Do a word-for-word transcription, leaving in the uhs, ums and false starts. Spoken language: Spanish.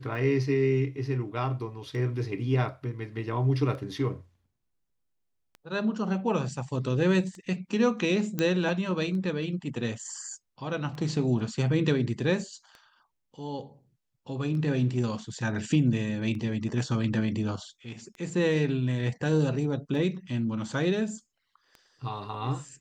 trae ese, ese lugar, do- no sé dónde sería, me, me- me llama mucho la atención. Trae muchos recuerdos esa foto. Debe, es- creo que es del año dos mil veintitrés. Ahora no estoy seguro si es dos mil veintitrés o, o dos mil veintidós, o sea, del fin de dos mil veintitrés o dos mil veintidós. Es, es el, el estadio de River Plate en Buenos Aires. Ajá. Es,